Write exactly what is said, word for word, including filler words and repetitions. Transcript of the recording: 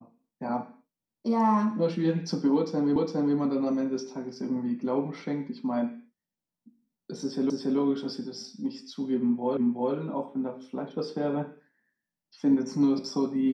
Ja, Ja. immer schwierig zu beurteilen, wie beurteilen, wie man dann am Ende des Tages irgendwie Glauben schenkt. Ich meine, es ist ja, es ist ja logisch, dass sie das nicht zugeben wollen, wollen, auch wenn da vielleicht was wäre. Ich finde jetzt nur so die,